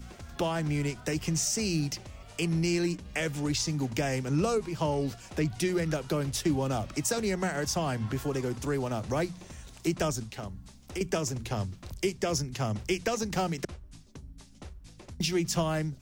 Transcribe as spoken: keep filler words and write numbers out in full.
Bayern Munich, they concede in nearly every single game. And lo and behold, they do end up going two one up. It's only a matter of time before they go three one up, right? It doesn't come. It doesn't come. It doesn't come. It doesn't come. It doesn't. Injury time,